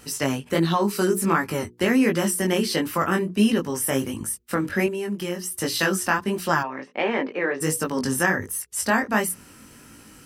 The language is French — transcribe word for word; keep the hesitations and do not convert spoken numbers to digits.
Day than Whole Foods Market. They're your destination for unbeatable savings, from premium gifts to show-stopping flowers and irresistible desserts. Start by